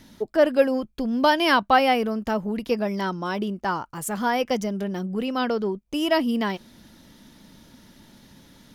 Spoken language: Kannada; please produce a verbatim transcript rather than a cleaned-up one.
ಬ್ರೋಕರ್‌ಗಳು ತುಂಬಾನೇ ಅಪಾಯ ಇರೋಂಥ ಹೂಡಿಕೆಗಳ್ನ ಮಾಡೀಂತ ಅಸಹಾಯಕ ಜನ್ರನ್ನ ಗುರಿ ಮಾಡೋದು ತೀರಾ ಹೀನಾಯ.